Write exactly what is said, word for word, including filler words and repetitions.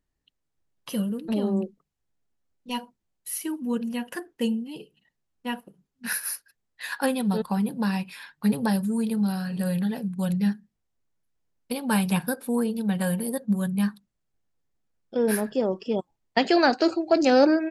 Kiểu đúng kiểu Ừ, nhạc siêu buồn, nhạc thất tình ấy, nhạc ơi nhưng mà ừ, có những bài có những bài vui nhưng mà lời nó lại buồn nha. Có những bài nhạc rất vui nhưng mà lời nó lại rất buồn nha. ừ, nó kiểu kiểu nói chung là tôi không có nhớ